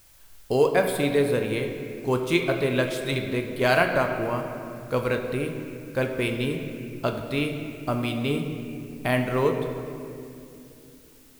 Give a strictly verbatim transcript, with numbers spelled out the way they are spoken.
O F C ਦੇ ਜ਼ਰੀਏ ਕੋਚੀ ਅਤੇ ਲਕਸ਼ਦ੍ਵੀਪ ਦੇ ਗਿਆਰਾਂ ਟਾਪੂਆਂ ਕਵਰੱਤੀ, ਕਲਪੇਨੀ, ਅਗਤੀ, ਅਮਿਨੀ, ਐਂਡਰੋਥ